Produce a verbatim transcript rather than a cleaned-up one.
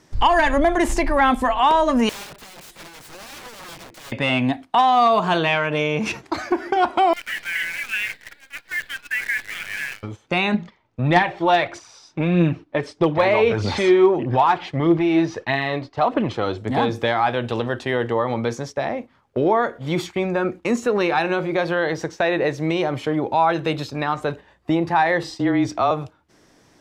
All right, remember to stick around for all of the oh, hilarity. Dan? Netflix. Mm. It's the way to watch movies and television shows because yeah. they're either delivered to your door in one business day or you stream them instantly. I don't know if you guys are as excited as me. I'm sure you are. They just announced that the entire series of